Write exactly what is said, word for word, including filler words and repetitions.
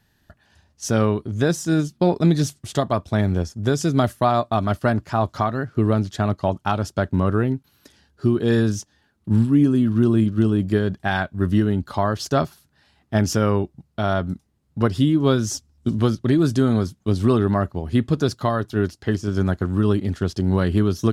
So this is, well, let me just start by playing this. This is my, fri- uh, my friend Kyle Cotter, who runs a channel called Out of Spec Motoring, who is really, really, really good at reviewing car stuff. And so um, what he was was what he was doing was was really remarkable. He put this car through its paces in like a really interesting way. He was look